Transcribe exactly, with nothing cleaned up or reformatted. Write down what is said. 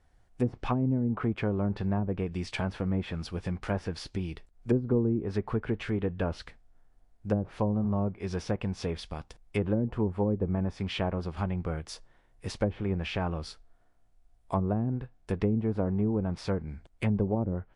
This pioneering creature learned to navigate these transformations with impressive speed. This gully is a quick retreat at dusk. That fallen log is a second safe spot. It learned to avoid the menacing shadows of hunting birds, especially in the shallows. On land, the dangers are new and uncertain. In the water,